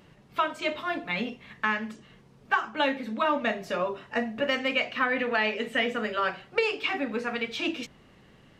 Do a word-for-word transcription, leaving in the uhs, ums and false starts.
fancy a pint, mate? And that bloke is well mental, and but then they get carried away and say something like, me and Kevin was having a cheeky